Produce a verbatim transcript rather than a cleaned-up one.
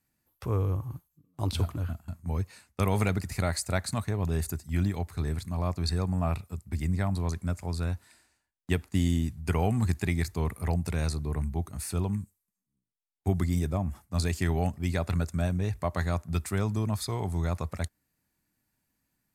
uh, aan het zoeken. Ja, ja, ja, mooi. Daarover heb ik het graag straks nog. Hè. Wat heeft het jullie opgeleverd? Maar laten we eens helemaal naar het begin gaan, zoals ik net al zei. Je hebt die droom getriggerd door rondreizen, door een boek, een film. Hoe begin je dan? Dan zeg je gewoon, wie gaat er met mij mee? Papa gaat de trail doen of zo? Of hoe gaat dat praktisch?